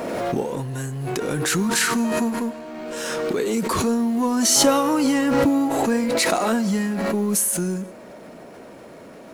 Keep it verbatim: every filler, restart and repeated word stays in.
我们的住处围困我，笑也不会，茶也不思。